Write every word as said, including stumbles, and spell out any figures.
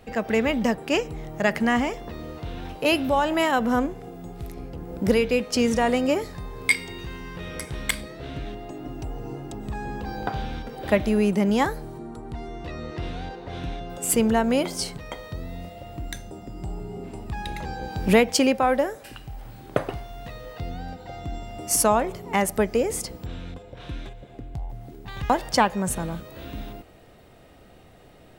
कपड़े में ढक के रखना है। एक बॉल में अब हम ग्रेटेड चीज़ डालेंगे, कटी हुई धनिया, शिमला मिर्च, red chilli powder, salt as per test और चाट मसाला।